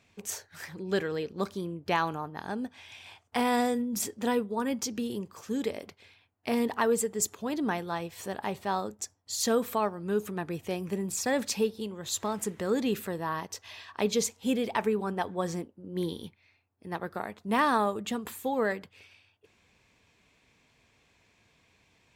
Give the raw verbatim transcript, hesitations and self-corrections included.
literally looking down on them, and that I wanted to be included. And I was at this point in my life that I felt so far removed from everything that instead of taking responsibility for that, I just hated everyone that wasn't me in that regard. Now, jump forward.